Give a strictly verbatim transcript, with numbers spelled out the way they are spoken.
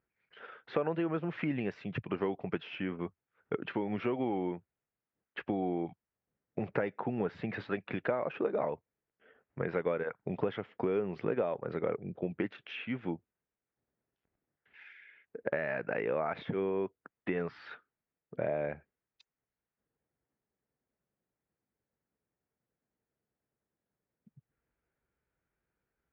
Só não tem o mesmo feeling, assim, tipo, do jogo competitivo. Eu, tipo, um jogo, tipo, um Tycoon, assim, que você só tem que clicar, eu acho legal. Mas agora, um Clash of Clans, legal. Mas agora, um competitivo, é, daí eu acho tenso. É,